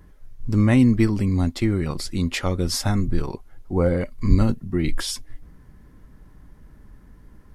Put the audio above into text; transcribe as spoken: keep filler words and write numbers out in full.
The main building materials in Chagall Sandville were mud bricks.